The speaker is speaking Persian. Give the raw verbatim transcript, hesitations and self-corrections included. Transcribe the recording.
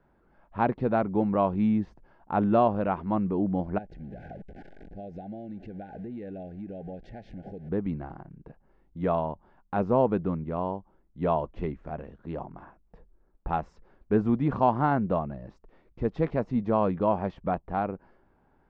هر که در گمراهی است الله رحمان به او مهلت می‌دهد تا زمانی که وعده الهی را با چشم خود ببینند، یا عذاب دنیا یا کیفر قیامت. پس به زودی خواهند دانست که چه کسی جایگاهش بدتر